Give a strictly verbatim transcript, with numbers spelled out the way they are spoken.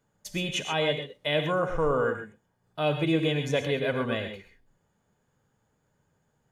speech I had ever heard a video game executive ever make.